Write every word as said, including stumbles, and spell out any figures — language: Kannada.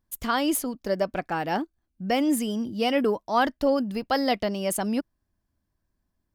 ಸ್ಥಾಯೀಸೂತ್ರದ ಪ್ರಕಾರ ಬೆನ್ಝೀನ್ ಎರಡು ಆರ್ಥೊ ದ್ವಿಪಲ್ಲಟನೆಯ ಸಂಯುಕ್ತಗಳಾಗಿವೆ.